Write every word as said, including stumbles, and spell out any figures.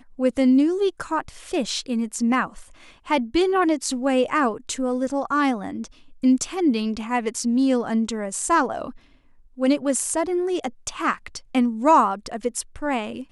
with a newly caught fish in its mouth, had been on its way out to a little island, intending to have its meal under a sallow, when it was suddenly attacked and robbed of its prey.